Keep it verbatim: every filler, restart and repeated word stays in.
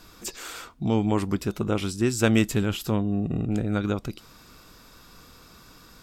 Мы, может быть, это даже здесь заметили, что иногда вот такие